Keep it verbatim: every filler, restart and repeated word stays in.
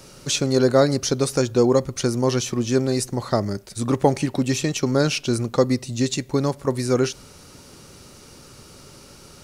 się nielegalnie przedostać do Europy przez Morze Śródziemne jest Mohamed. Z grupą kilkudziesięciu mężczyzn, kobiet i dzieci płynął w prowizorycznym